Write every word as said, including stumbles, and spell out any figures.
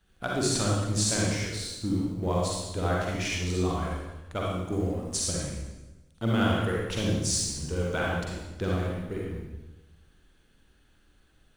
At this time Constantius, who, whilst Diocletian was alive, governed Gaul and Spain, a man of great clemency and urbanity, died in Britain.